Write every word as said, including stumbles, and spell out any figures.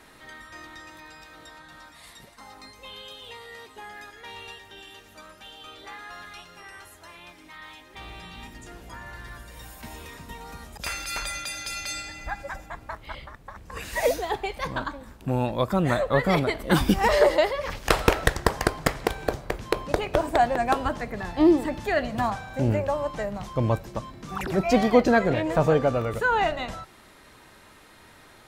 もうわかんないわかんない。結構さ、ルナ頑張ったくない？さっきよりな全然頑張ったよな。頑張ってた。めっちゃぎこちなくない？誘い方とか。そうやね。